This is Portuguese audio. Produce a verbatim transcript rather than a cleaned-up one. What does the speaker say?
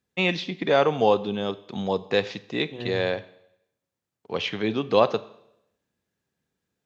Tem eles que criaram o modo, né? O modo T F T, que é. Eu acho que veio do Dota.